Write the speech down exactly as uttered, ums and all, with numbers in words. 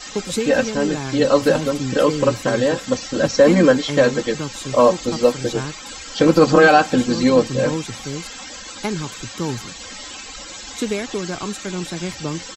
في اسامي كتير، قصدي افلام كتير اوي اتفرجت عليها، بس الاسامي ماليش فيها قد كده. اه بالظبط كده، عشان كنت بتفرج على التلفزيون فاهم. En had getoverd. Ze werd door de Amsterdamse rechtbank